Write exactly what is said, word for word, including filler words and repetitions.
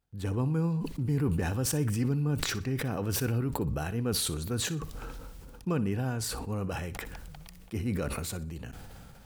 जब म मेरो व्यावसायिक जीवनमा छुटेका अवसरहरूको बारेमा सोच्दछु, म निराश हुन बाहेक केही गर्न सक्दिनँ।